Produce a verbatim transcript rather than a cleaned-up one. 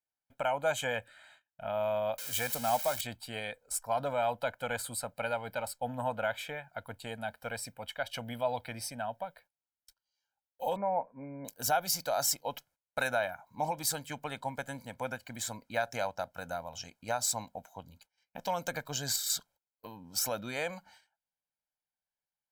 pravda, že, uh, že je to naopak, že tie skladové autá, ktoré sú, sa predávajú teraz o mnoho drahšie, ako tie, na ktoré si počkáš, čo bývalo kedysi naopak? Ono, m, závisí to asi od predaja. Mohol by som ti úplne kompetentne povedať, keby som ja tie autá predával, že ja som obchodník. Ja to len tak akože s, sledujem.